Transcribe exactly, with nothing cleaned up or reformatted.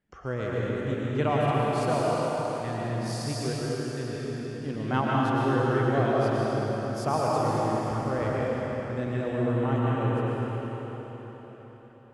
pray. He'd get off to himself and his secret, in, you know, mountains or wherever he was, in solitude, and pray. And then, you know, we're reminded of